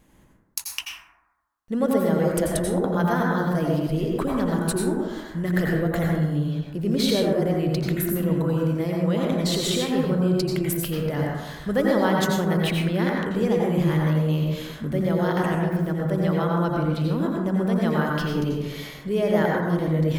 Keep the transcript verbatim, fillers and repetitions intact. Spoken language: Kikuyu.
Nĩ mũthenya wa ĩtatũ, mathaa ma thaa igĩrĩ, kwĩna matu na kariũa kanini. Ithimi cia rugarĩ nĩ degrees mĩrongo ĩrĩ na ĩmwe, nacio cia heho nĩ degrees kenda. Mũthenya wa Juma na Kiumia rĩera nĩ rĩhanaine. Mũthenya wa Aramithi na mũthenya wa mwambĩrĩrio na mũthenya wa kerĩ rĩera ũmwe rĩrĩ